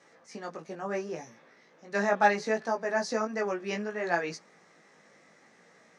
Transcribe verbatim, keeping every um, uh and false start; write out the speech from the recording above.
sino porque no veían. Entonces apareció esta operación devolviéndole la vista.